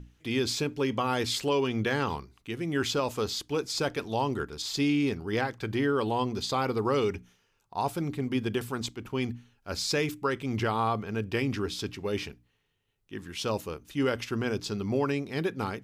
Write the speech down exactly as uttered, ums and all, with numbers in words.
is simply by slowing down, giving yourself a split second longer to see and react to deer along the side of the road often can be the difference between a safe braking job and a dangerous situation. Give yourself a few extra minutes in the morning and at night